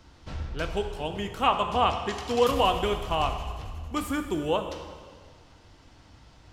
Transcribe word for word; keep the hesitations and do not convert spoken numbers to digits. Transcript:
และพกของมีค่ามากๆติดตัวระหว่างเดินทางเมื่อซื้อตั๋ว